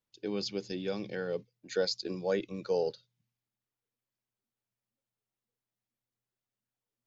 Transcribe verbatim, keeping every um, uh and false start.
It was with a young Arab, dressed in white and gold.